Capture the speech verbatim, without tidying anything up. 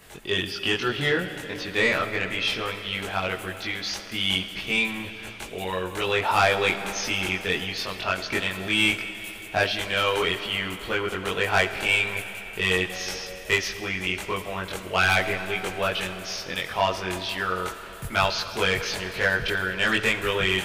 It's Gidra here, and today I'm going to be showing you how to reduce the ping or really high latency that you sometimes get in League. As you know, if you play with a really high ping, it's basically the equivalent of lag in League of Legends, and it causes your mouse clicks and your character and everything really